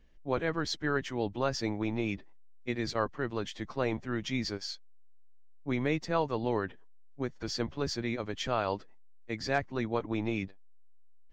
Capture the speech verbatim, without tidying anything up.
Whatever spiritual blessing we need, it is our privilege to claim through Jesus. We may tell the Lord, with the simplicity of a child, exactly what we need.